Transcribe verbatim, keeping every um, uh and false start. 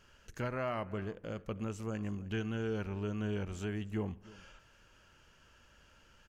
корабль под названием ДНР, ЛНР заведем